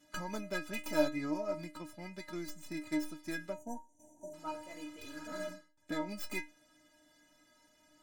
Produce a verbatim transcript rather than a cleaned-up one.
Willkommen bei Frick Radio. Am Mikrofon begrüßen Sie Christoph Dirnbacher und Margarete Engel. Bei uns geht